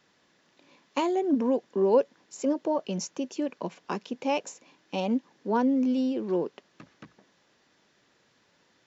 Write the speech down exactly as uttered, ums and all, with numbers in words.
Allanbrooke Road Singapore Institute of Architects and Wan Lee Road